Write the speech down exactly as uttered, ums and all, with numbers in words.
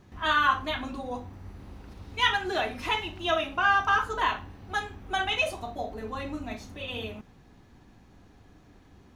อ่าเนี่ยมึงดูเนี่ยมันเหลืออยู่แค่นิดเดียวเองป้าป้าคือแบบมันมันไม่ได้สกปรกเลยเว้ยมึงไงคิดไปเอง